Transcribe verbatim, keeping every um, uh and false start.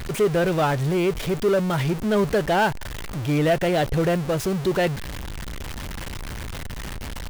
चे दर वाढलेत हे तुला माहित नव्हतं का? गेल्या काही आठवड्यांपासून तू काय